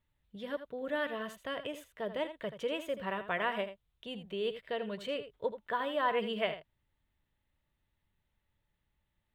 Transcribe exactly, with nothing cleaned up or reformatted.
यह पूरा रास्ता इस कदर कचरे से भरा पड़ा है कि देख कर मुझे उबकाई आ रही है।